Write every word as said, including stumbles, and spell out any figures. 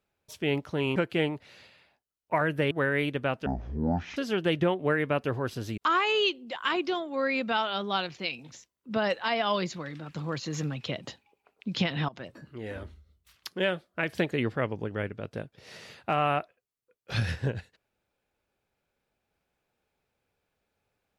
being clean, cooking. Are they worried about their horses, or they don't worry about their horses either? I, I don't worry about a lot of things, but I always worry about the horses and my kid. You can't help it. Yeah. Yeah, I think that you're probably right about that. Uh,